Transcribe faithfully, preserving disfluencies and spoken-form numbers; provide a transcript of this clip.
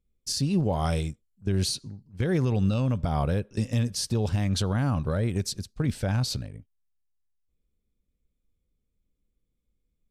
see why there's very little known about it, and it still hangs around, right? It's it's pretty fascinating.